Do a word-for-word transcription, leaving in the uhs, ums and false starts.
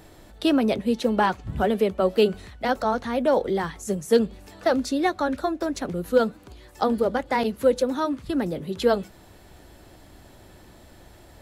Khi mà nhận huy chương bạc, huấn luyện viên Pau King đã có thái độ là dửng dưng, thậm chí là còn không tôn trọng đối phương. Ông vừa bắt tay vừa chống hông khi mà nhận huy chương.